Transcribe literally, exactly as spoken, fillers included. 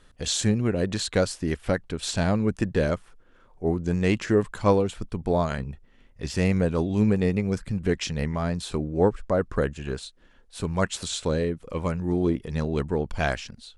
As soon would I discuss the effect of sound with the deaf, or the nature of colors with the blind, as aim at illuminating with conviction a mind so warped by prejudice, so much the slave of unruly and illiberal passions.